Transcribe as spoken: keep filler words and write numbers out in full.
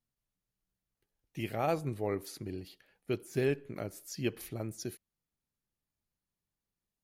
Die Rasenwolfsmilch wird selten als Zierpflanze